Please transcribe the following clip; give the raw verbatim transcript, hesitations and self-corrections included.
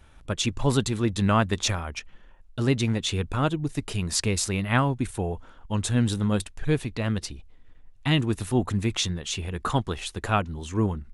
but she positively denied the charge, alleging that she had parted with the king scarcely an hour before on terms of the most perfect amity, and with the full conviction that she had accomplished the cardinal's ruin.